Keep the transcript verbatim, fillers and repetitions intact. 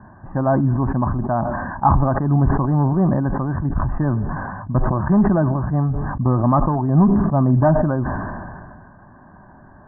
הממשלה היא זו שמחליטה אך ורק אילו מסרים עוברים, אלא צריך להתחשב בצרכים של האזרחים, ברמת האוריינות והמידע של האזרחים.